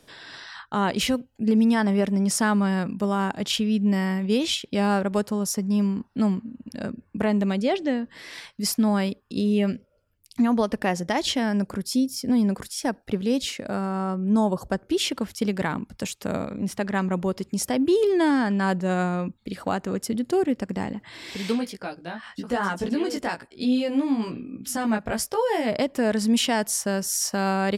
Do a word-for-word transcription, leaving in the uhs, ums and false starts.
Еще для меня, наверное, не самая была очевидная вещь. Я работала с одним, ну, брендом одежды весной, и у него была такая задача накрутить, ну не накрутить, а привлечь э, новых подписчиков в Telegram, потому что Instagram работает нестабильно, надо перехватывать аудиторию и так далее. Придумайте как, да? Что да, придумайте делать? Так. И, ну, самое простое — это размещаться с